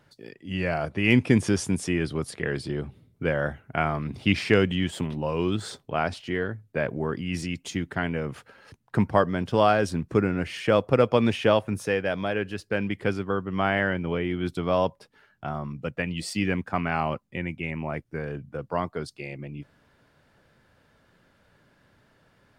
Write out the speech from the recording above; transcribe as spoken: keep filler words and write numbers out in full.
Yeah, the inconsistency is what scares you there. Um, he showed you some lows last year that were easy to kind of compartmentalize and put in a shelf, put up on the shelf and say that might have just been because of Urban Meyer and the way he was developed. Um, but then you see them come out in a game like the, the Broncos game and you